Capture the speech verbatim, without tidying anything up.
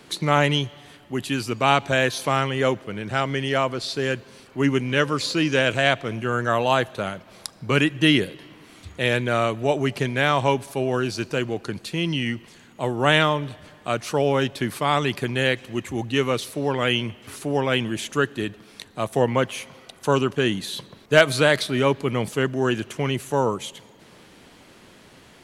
ninety, which is the bypass, finally opened. And how many of us said we would never see that happen during our lifetime? But it did. And uh, what we can now hope for is that they will continue around uh, Troy to finally connect, which will give us four-lane, four-lane restricted uh, for a much further piece. That was actually opened on February the twenty-first.